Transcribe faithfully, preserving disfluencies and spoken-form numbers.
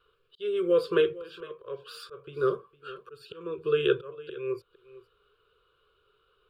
Here he was made Bishop of Sabina, presumably adopting